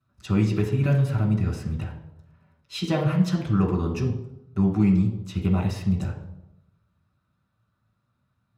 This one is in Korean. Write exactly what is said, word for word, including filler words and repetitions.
저희 집에서 일하는 사람이 되었습니다. 시장을 한참 둘러보던 중 노부인이 제게 말했습니다.